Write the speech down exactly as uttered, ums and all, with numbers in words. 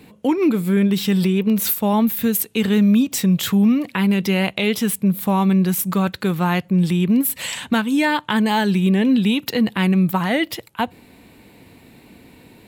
ungewöhnliche Lebensform fürs Eremitentum, eine der ältesten Formen des gottgeweihten Lebens. Maria Anna Lehnen lebt in einem Wald ab